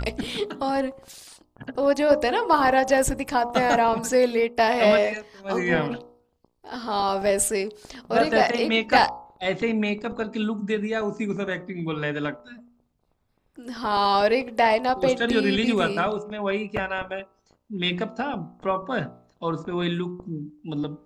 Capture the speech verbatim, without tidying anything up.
और वो जो होता है ना महाराजा ऐसे दिखाते हैं आराम से लेटा है। समझ गया समझ गया मैं। और हाँ वैसे। और बस एक ऐसे ही एक मेकअप ऐसे ही मेकअप करके लुक दे दिया, उसी को सब एक्टिंग बोल रहे थे लगता है। हाँ और एक डायना पोस्टर जो पेटी रिलीज भी हुआ थी। था उसमें वही क्या नाम है, मेकअप था प्रॉपर, और उसपे वही लुक मतलब